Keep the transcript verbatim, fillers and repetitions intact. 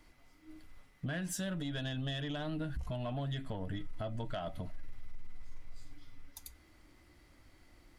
Meltzer vive nel Maryland con la moglie Cory, avvocato.